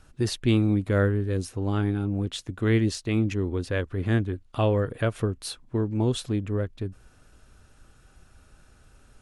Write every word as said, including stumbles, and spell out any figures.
this being regarded as the line on which the greatest danger was apprehended. Our efforts were mostly directed